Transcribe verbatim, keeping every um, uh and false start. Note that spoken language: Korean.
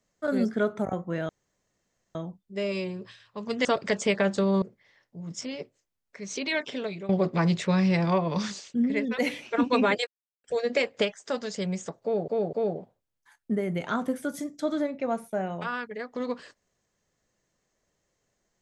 음, 그래서 그렇더라고요. 네. 어, 근데 저, 그러니까 제가 좀 뭐지? 그 시리얼 킬러 이런 거 많이 좋아해요. 그래서 음, 네. 그런 거 많이 보는데 덱스터도 재밌었고, 고, 고. 네네. 아, 덱스터 진, 저도 재밌게 봤어요. 아, 그래요? 그리고